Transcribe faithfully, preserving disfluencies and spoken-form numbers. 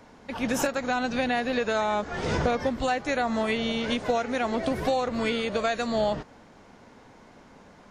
Nekih desetak dana, dve nedelje da kompletiramo i formiramo tu formu i dovedemo